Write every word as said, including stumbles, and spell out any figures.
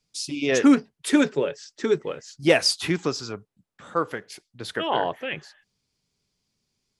see it. Tooth, toothless, toothless. Yes, toothless is a perfect descriptor. Oh, thanks.